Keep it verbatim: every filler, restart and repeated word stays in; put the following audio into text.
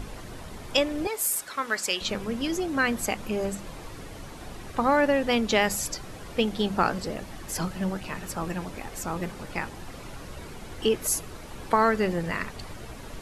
in this conversation, we're using mindset is farther than just thinking positive. It's all going to work out. It's all going to work out. It's all going to work out. It's farther than that.